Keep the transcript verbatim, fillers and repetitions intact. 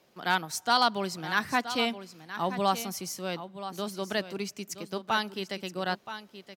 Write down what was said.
ráno vstala, boli sme na chate a obula som si svoje dosť dobré turistické topánky, také